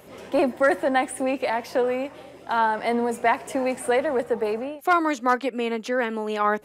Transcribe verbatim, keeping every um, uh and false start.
Gave birth the next week, actually, um, and was back two weeks later with the baby. Farmers Market manager Emily Arthur